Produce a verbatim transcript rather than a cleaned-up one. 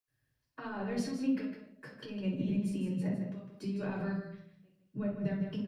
Uh, there's so many good cooking and eating scenes, and do you ever, when they're making